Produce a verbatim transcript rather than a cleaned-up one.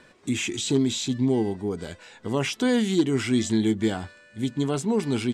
семьдесят седьмого года. «Во что я верю, жизнь любя? Ведь невозможно жить